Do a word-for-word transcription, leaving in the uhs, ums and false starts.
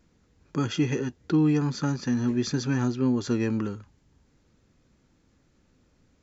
but she had two young sons and her businessman husband was A gambler